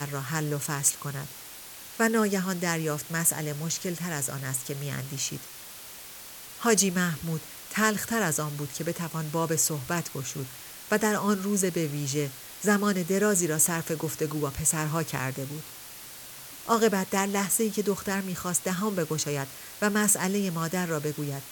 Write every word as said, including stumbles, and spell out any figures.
را حل و فصل کند و ناگهان دریافت مسئله مشکل تر از آن است که می اندیشید. حاجی محمود تلختر از آن بود که بتوان باب صحبت گشود و در آن روز به ویژه زمان درازی را صرف گفتگو با پسرها کرده بود. عاقبت در لحظه‌ای که دختر می‌خواست دهان بگشاید و مسئله مادر را بگوید،